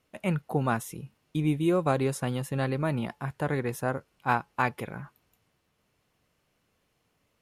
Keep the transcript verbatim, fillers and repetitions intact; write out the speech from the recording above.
en Kumasi y vivió varios años en Alemania hasta regresar a Accra.